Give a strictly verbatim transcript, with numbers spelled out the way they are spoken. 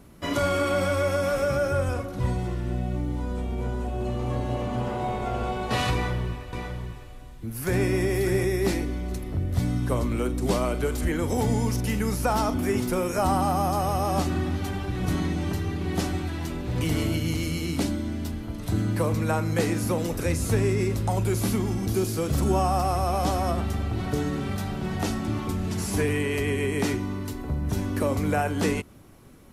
V comme le toit de tuiles rouges qui nous abritera. I comme la maison dressée en dessous de ce toit. C comme l'allée